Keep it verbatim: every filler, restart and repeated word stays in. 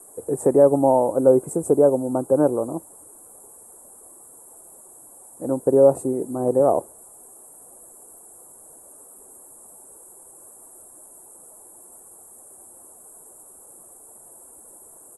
sería como, lo difícil sería como mantenerlo, ¿no? En un periodo así más elevado.